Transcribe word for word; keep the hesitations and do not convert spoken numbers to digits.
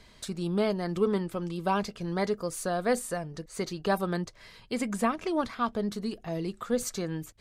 to the men and women from the Vatican Medical Service and city government is exactly what happened to the early Christians.